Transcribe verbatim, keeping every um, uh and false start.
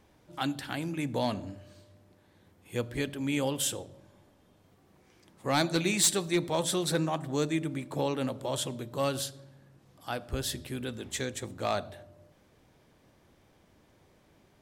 untimely born, he appeared to me also. For I am the least of the apostles and not worthy to be called an apostle because I persecuted the church of God.